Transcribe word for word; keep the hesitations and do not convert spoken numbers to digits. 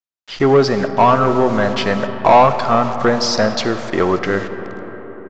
He was an honorable mention All-Conference center fielder.